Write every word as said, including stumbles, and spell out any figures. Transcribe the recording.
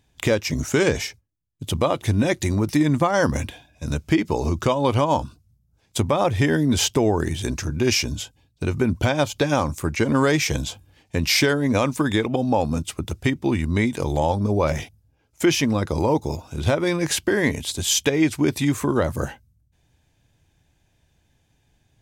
catching fish. It's about connecting with the environment and the people who call it home. It's about hearing the stories and traditions that have been passed down for generations and sharing unforgettable moments with the people you meet along the way. Fishing like a local is having an experience that stays with you forever.